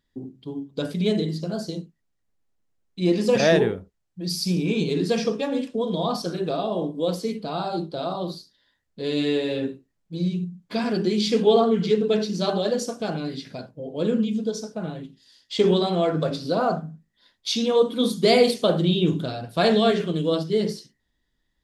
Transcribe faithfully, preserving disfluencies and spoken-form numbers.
do- da filhinha deles que ia nascer. E eles achou, Sério? sim, eles achou piamente, pô, nossa, legal, vou aceitar e tal. É, e, cara, daí chegou lá no dia do batizado, olha a sacanagem, cara, olha o nível da sacanagem. Chegou lá na hora do batizado, tinha outros dez padrinhos, cara. Faz lógica um negócio desse?